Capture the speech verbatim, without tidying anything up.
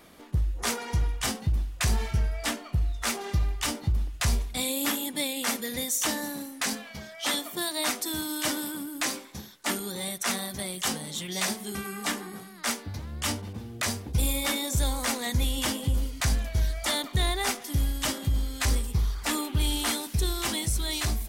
Hey baby, listen, je ferai tout pour être avec toi, je l'avoue. Is all I need. Da da da do. Oublions tout mais soyons